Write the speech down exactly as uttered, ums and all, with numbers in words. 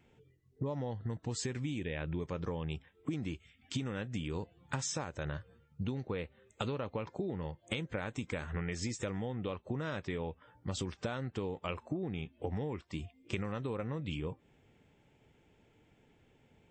L'uomo non può servire a due padroni, quindi chi non ha Dio ha Satana. Dunque adora qualcuno e in pratica non esiste al mondo alcun ateo, ma soltanto alcuni o molti che non adorano Dio